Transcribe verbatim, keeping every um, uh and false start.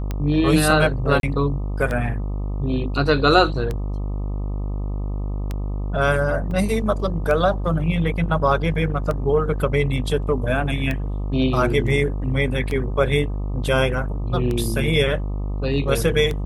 हम्म वही यार समय है प्लानिंग तो। कर रहे हैं। हम्म अच्छा गलत है। अ, नहीं मतलब गलत तो नहीं है, लेकिन अब आगे भी मतलब गोल्ड कभी नीचे तो गया नहीं है। आगे हम्म भी उम्मीद है कि ऊपर ही जाएगा, मतलब सही हम्म है। सही कह वैसे रहे भी हैं।